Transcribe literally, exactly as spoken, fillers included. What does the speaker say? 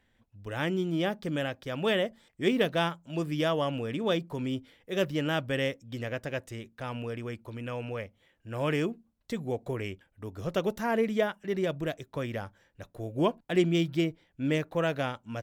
Mbura nyinyi ya kĩmera kĩa mwere yoiraga mũthia wa mweri wa ikũmi ĩgathiĩ na mbere nginya gatagatĩ ka mweri wa ikũmi na ũmwe. No rĩu tiguo kũrĩ, ndũngĩhota gũtarĩria rĩrĩa mbura ĩkoira, na koguo arĩmi aingĩ mekoraga